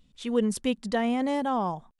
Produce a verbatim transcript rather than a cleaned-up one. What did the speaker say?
She wouldn't speak to Diana at all.